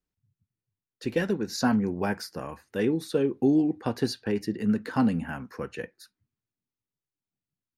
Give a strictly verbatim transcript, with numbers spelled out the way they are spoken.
Together with Samuel Wagstaff, they also all participated in the Cunningham Project.